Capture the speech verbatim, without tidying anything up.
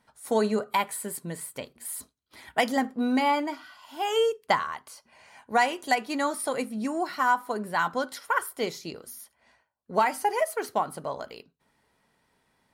for your ex's mistakes. Right? Like men hate that, right? Like, you know, so if you have, for example, trust issues, why is that his responsibility?